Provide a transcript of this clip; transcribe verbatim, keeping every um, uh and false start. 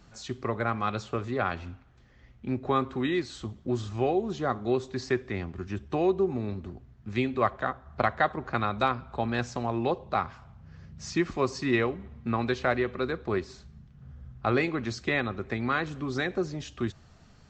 antes de programar a sua viagem. Enquanto isso, os voos de agosto e setembro de todo mundo vindo para cá para o Canadá começam a lotar. Se fosse eu, não deixaria para depois. A Languages Canada tem mais de duzentas instituições